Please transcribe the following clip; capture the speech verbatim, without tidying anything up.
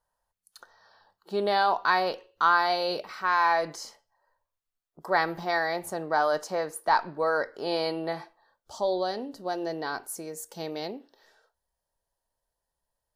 You know, I I had grandparents and relatives that were in Poland when the Nazis came in.